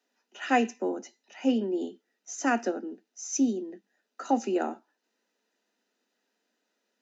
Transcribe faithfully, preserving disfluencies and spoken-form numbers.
Rhaid bod, rheini, sadwrn, sîn, cofio.